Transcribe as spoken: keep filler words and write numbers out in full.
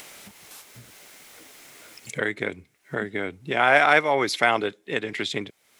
Very good. Very good. Yeah, I, I've always found it, it interesting to